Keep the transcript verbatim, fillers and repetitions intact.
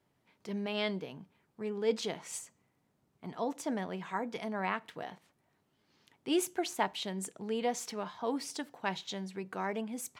demanding, religious, and ultimately hard to interact with. These perceptions lead us to a host of questions regarding his